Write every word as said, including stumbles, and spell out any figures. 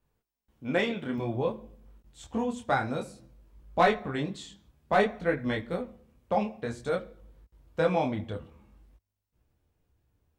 nail remover, screw spanners, pipe wrench, pipe thread maker, tongue tester, thermometer.